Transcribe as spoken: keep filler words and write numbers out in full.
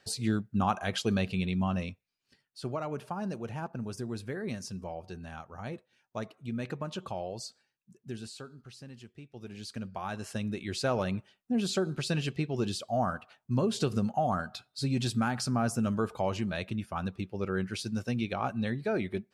So you're not actually making any money. So what I would find that would happen was there was variance involved in that, right? Like you make a bunch of calls. There's a certain percentage of people that are just going to buy the thing that you're selling. And there's a certain percentage of people that just aren't. Most of them aren't. So you just maximize the number of calls you make and you find the people that are interested in the thing you got. And there you go. You're good.